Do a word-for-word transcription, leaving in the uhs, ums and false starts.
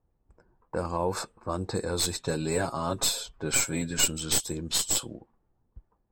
Darauf wandte er sich der Lehrart des schwedischen Systems zu.